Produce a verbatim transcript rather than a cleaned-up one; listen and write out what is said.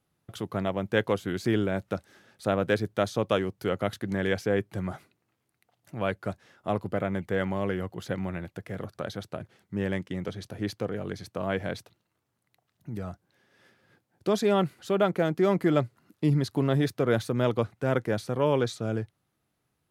maksukanavan tekosyy sille, että saivat esittää sotajuttuja kaksikymmentäneljä seitsemän, vaikka alkuperäinen teema oli joku semmoinen, että kerrottaisiin jostain mielenkiintoisista historiallisista aiheista. Ja tosiaan sodankäynti on kyllä ihmiskunnan historiassa melko tärkeässä roolissa, eli